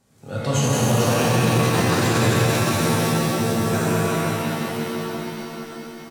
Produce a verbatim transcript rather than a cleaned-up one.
Attention, on va changer.